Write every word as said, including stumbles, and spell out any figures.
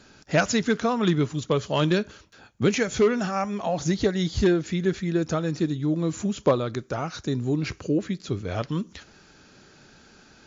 Herzlich willkommen, liebe Fußballfreunde. Wünsche erfüllen haben auch sicherlich viele, viele talentierte junge Fußballer gedacht, den Wunsch, Profi zu werden.